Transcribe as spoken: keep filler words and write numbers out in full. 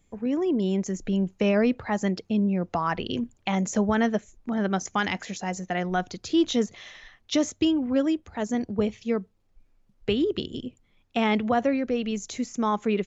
really means is being very present in your body. And so one of the one of the most fun exercises that I love to teach is just being really present with your baby. And whether your baby is too small for you to